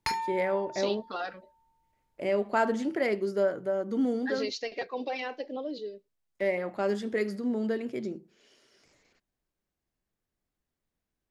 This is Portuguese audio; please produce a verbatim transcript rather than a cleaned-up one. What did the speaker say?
Porque é o, é Sim, o, claro. é o quadro de empregos da, da, do mundo. A gente tem que acompanhar a tecnologia. É, o quadro de empregos do mundo é LinkedIn.